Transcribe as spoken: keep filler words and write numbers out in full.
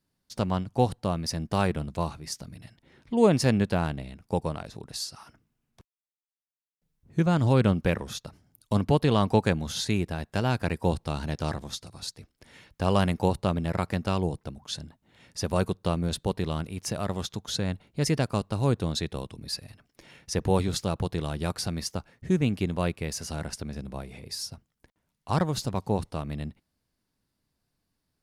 kohtaamisen taidon vahvistaminen. Luen sen nyt ääneen kokonaisuudessaan. Hyvän hoidon perusta on potilaan kokemus siitä, että lääkäri kohtaa hänet arvostavasti. Tällainen kohtaaminen rakentaa luottamuksen. Se vaikuttaa myös potilaan itsearvostukseen ja sitä kautta hoitoon sitoutumiseen. Se pohjustaa potilaan jaksamista hyvinkin vaikeissa sairastamisen vaiheissa. Arvostava kohtaaminen